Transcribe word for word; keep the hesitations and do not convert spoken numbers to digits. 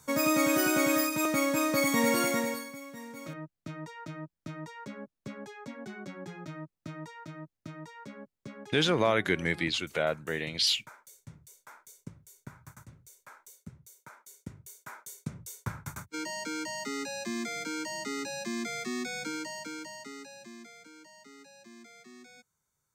There's a lot of good movies with bad ratings.